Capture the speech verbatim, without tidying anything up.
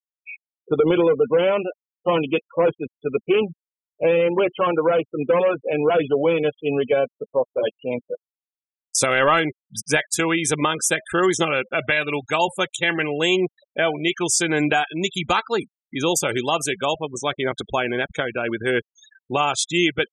to the middle of the ground, trying to get closest to the pin. And we're trying to raise some dollars and raise awareness in regards to prostate cancer. So our own Zach Tui's amongst that crew. He's not a, a bad little golfer. Cameron Ling, Al Nicholson, and uh, Nikki Buckley. He's also, who loves her golf. I was lucky enough to play in an APCO day with her last year. But